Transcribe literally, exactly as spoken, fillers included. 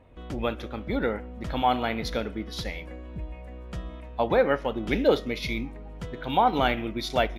Ubuntu computer, the command line is going to be the same. However, for the Windows machine, the command line will be slightly